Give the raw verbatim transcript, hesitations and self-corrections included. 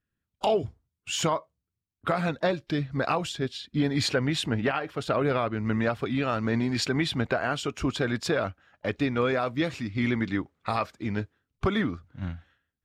Og så gør han alt det med afsæt i en islamisme. Jeg er ikke fra Saudi-Arabien, men jeg er fra Iran, men en islamisme, der er så totalitær, at det er noget, jeg virkelig hele mit liv har haft inde på livet. Mm.